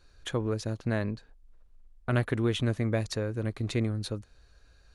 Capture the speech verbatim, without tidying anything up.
trouble is at an end, and I could wish nothing better than a continuance of